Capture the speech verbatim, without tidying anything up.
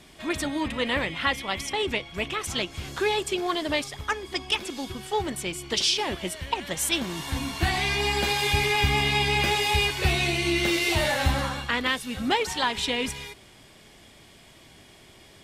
Brit Award winner and Housewives' favourite, Rick Astley, creating one of the most unforgettable performances the show has ever seen. Baby, yeah. And as with most live shows,